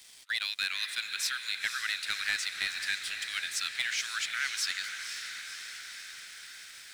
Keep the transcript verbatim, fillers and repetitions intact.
read all that often, but certainly everybody in Tallahassee pays attention to it. It's uh, Peter Schorsch, and I would say